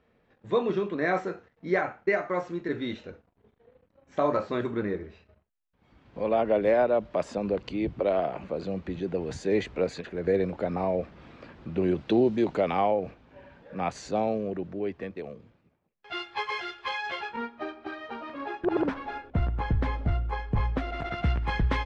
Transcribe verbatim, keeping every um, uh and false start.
Vamos junto nessa e até a próxima entrevista. Saudações rubro-negras. Olá, galera, passando aqui para fazer um pedido a vocês para se inscreverem no canal do YouTube, o canal Nação Urubu oitenta e um.